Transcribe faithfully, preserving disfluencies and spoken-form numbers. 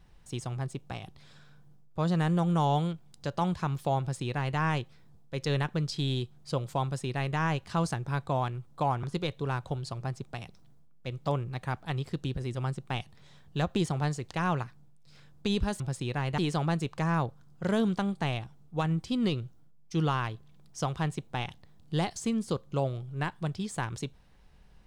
สองพันสิบแปดเพราะฉะนั้นน้องๆจะต้องทำฟอร์มภาษีรายได้ไปเจอนักบัญชีส่งฟอร์มภาษีรายได้เข้าสรรพากรก่อนสิบเอ็ดตุลาคมสองพันสิบแปดเป็นต้นนะครับอันนี้คือปีภาษีสองพันสิบแปดแล้วปีสองพันสิบเก้าล่ะปีภาษีรายได้ปีสองพันสิบเก้าเริ่มตั้งแต่วันที่หนึ่งตุลาคมสองพันสิบแปดและสิ้นสุดลงณวันที่สามสิบ